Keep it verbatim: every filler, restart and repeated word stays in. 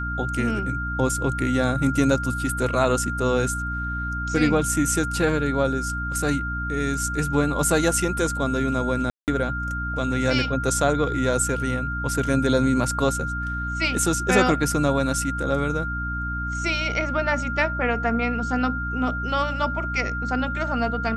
o que, Mm, o, o que ya entienda tus chistes raros y todo esto. Pero sí, igual sí, sí es chévere, igual es, o sea, y es, es bueno, o sea, ya sientes cuando hay una buena vibra, cuando ya le sí, cuentas algo y ya se ríen, o se ríen de las mismas cosas. sí, Eso es- eso creo pero que es una buena cita, la verdad. sí es buena cita, pero también, o sea, no, no, no, no porque, o sea, no quiero sonar totalmente